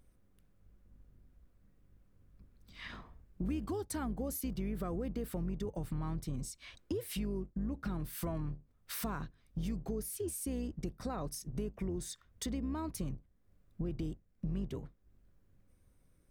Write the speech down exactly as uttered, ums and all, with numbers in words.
We go town go see the river wey dey for middle of mountains. If you look am from far, you go see say the clouds dey close to the mountain wey dey middle.